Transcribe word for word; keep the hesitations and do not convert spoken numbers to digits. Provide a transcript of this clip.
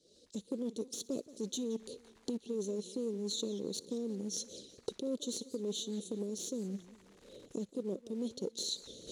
I could not expect the Duke, deeply as I feel his generous kindness, to purchase a commission for my son. I could not permit it.